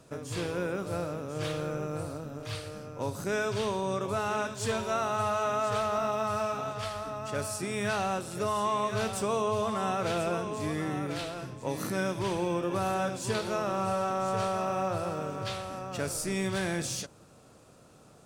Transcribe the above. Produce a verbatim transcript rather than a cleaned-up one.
آخه غربت چقدر کسی از داغ تو نرنجید. آخه غربت چقدر کسی مش